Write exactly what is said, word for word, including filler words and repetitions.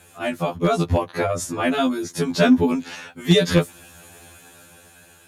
Einfach Börse Podcast. Mein Name ist Tim Tempo und wir treffen